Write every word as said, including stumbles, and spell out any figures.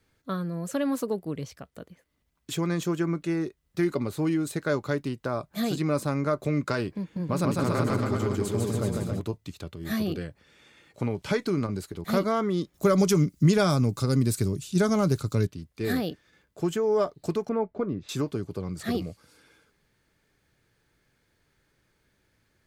あのそれもすごく嬉しかったです。少年少女向けというか、まあ、そういう世界を描いていた辻村さんが今回、はい、まさに戻ってきたということで、はい、このタイトルなんですけど、鏡、はい、これはもちろんミラーの鏡ですけどひらがなで書かれていて、はい、古城は孤独の孤にしろということなんですけども、はい、